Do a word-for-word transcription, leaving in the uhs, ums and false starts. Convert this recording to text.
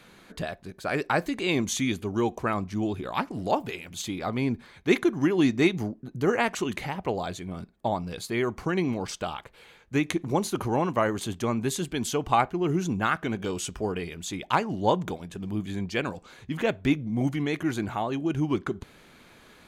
tactics. I, I think A M C is the real crown jewel here. I love A M C. I mean, they could really, they've, they're actually capitalizing on, on this. They are printing more stock. They could, once the coronavirus is done, this has been so popular, who's not going to go support A M C? I love going to the movies in general. You've got big movie makers in Hollywood who would